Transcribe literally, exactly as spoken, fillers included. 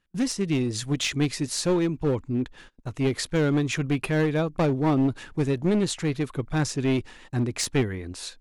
This it is which makes it so important that the experiment should be carried out by one with administrative capacity and experience.